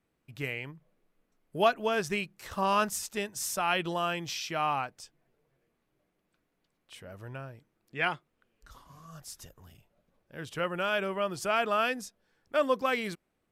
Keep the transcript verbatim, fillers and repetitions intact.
game. What was the constant sideline shot? Trevor Knight. Yeah. Constantly. There's Trevor Knight over on the sidelines. Doesn't look like he's